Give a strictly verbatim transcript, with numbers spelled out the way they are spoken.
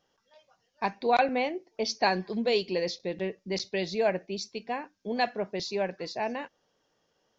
Actualment és tant un vehicle d'expressió artística, una professió artesana.